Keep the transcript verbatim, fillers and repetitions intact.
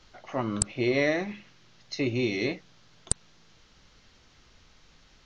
from here to here,